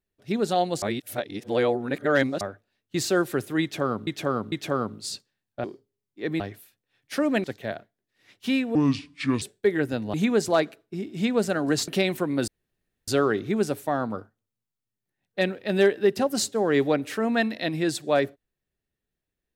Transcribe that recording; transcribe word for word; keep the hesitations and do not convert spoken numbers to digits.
He was almost he served for three terms. Three term, three terms. Uh, I mean, life. Truman was a cat. He was just bigger than life. He was like he, he was an aristocrat. Came from Missouri. He was a farmer, and and they tell the story of when Truman and his wife